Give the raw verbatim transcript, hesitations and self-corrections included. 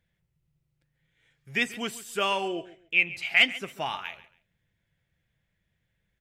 This was so intensified